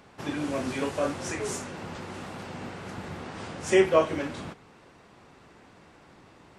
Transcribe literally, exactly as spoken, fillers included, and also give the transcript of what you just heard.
serial one zero five six. Save document.